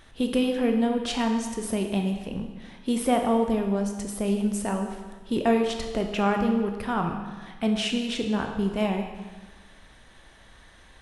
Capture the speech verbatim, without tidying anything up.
He gave her no chance to say anything. He said all there was to say himself. He urged that Jardine would come, and she should not be there.